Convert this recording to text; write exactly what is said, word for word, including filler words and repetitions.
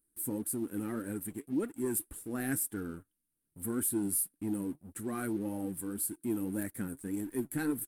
folks, and, and our edification, what is plaster versus, you know, drywall versus, you know, that kind of thing? And, and kind of